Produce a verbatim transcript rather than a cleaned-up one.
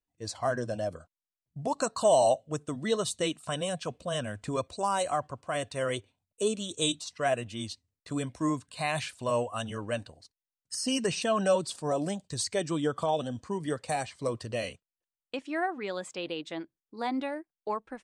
is harder than ever. Book a call with the Real Estate Financial Planner to apply our proprietary eighty-eight strategies to improve cash flow on your rentals. See the show notes for a link to schedule your call and improve your cash flow today. If you're a real estate agent, lender, or professional,